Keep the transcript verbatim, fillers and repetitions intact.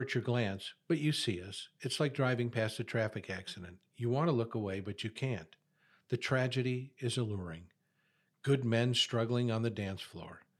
at your glance, but you see us. It's like driving past a traffic accident. You want to look away, but you can't. The tragedy is alluring. Good men struggling on the dance floor.